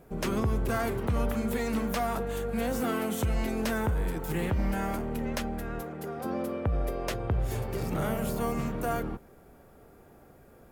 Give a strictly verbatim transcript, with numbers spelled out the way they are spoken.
Было так, кто там виноват, не знаю, что меняет время. Знаю, что не так.